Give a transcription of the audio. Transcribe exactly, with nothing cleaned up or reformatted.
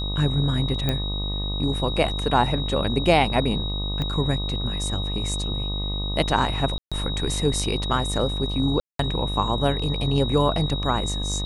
I reminded her. You forget that I have joined the gang. I mean, I corrected myself hastily, that I have offered to associate myself with you and your father in any of your enterprises.